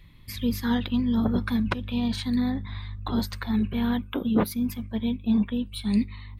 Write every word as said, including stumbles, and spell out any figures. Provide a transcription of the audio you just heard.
This results in lower computational cost compared to using separate encryption